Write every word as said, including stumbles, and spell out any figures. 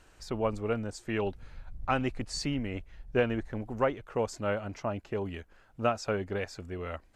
So ones were in this field and they could see me, then they would come right across now and try and kill you. That's how aggressive they were.